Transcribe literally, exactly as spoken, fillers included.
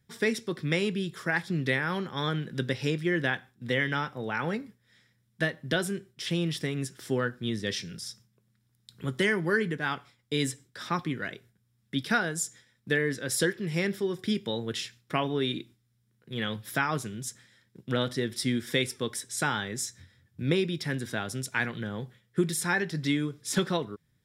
Facebook may be cracking down on the behavior that they're not allowing. That doesn't change things for musicians. What they're worried about is copyright, because there's a certain handful of people, which probably, you know, thousands relative to Facebook's size, maybe tens of thousands, I don't know, who decided to do so-called